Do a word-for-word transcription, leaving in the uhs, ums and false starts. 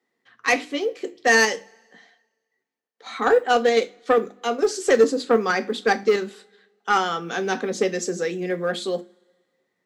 I think that part of it from I'm just to say this is from my perspective. Um, I'm not gonna say this is a universal